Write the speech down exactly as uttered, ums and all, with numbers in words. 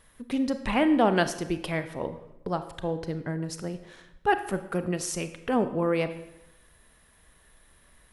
You can depend on us to be careful, Bluff told him earnestly. But for goodness sake, don't worry